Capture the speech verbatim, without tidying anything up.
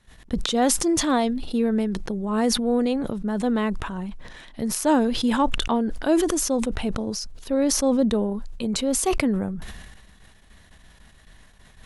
But just in time he remembered the wise warning of Mother Magpie, and so he hopped on over the silver pebbles, through a silver door, into a second room.